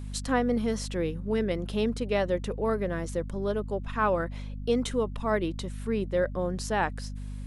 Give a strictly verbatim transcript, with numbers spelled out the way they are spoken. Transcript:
first time in history, women came together to organize their political power into a party to free their own sex.